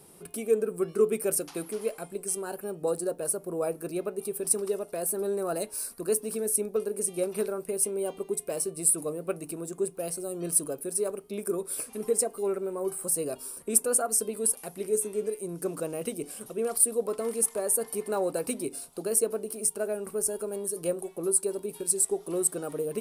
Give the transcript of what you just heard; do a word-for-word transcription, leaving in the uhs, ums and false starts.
की के अंदर विड्रॉ भी कर सकते हो, क्योंकि एप्लीकेशन मार्केट में बहुत ज़्यादा पैसा प्रोवाइड कर रही है। पर देखिए फिर से मुझे यहाँ पर पैसे मिलने वाले हैं। तो गाइस देखिए मैं सिंपल तरीके से गेम खेल रहा हूँ, फिर से मैं यहाँ पर कुछ पैसे जीत चुका हूँ। यहाँ पर देखिए मुझे कुछ पैसा जो मिल चुका है। फिर से यहाँ पर क्लिक करो एंड फिर से आपका वॉलेट में अमाउंट फंसेगा। इस तरह से आप सभी को इस एप्लीकेशन के अंदर इनकम करना है, ठीक है। अभी मैं आप सभी को बताऊँ कि इस पैसा कितना होता है, ठीक है। तो गाइस यहाँ पर देखिए इस तरह का इंटरफेस है। मैंने गेम को क्लोज किया तो फिर से इसको क्लोज करना पड़ेगा, ठीक है।